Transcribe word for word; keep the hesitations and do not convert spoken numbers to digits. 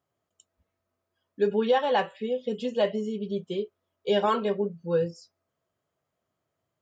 Le brouillard et la pluie réduisent la visibilité et rendent les routes boueuses.